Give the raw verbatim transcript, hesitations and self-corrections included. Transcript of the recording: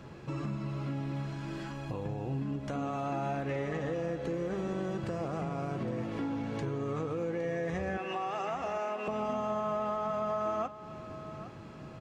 Om tare tu tare tu re